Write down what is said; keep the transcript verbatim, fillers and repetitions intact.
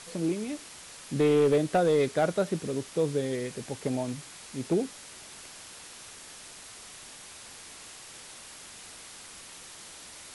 en línea de venta de cartas y productos de, de Pokémon. ¿Y tú?